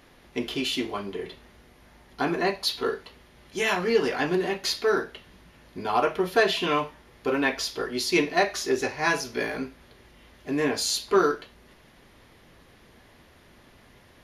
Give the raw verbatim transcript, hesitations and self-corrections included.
In case you wondered. I'm an expert. Yeah, really, I'm an expert. Not a professional, but an expert. You see, an X is a has-been, and then a spurt